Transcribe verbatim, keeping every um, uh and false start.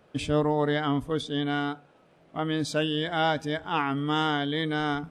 من شرور أنفسنا ومن سيئات أعمالنا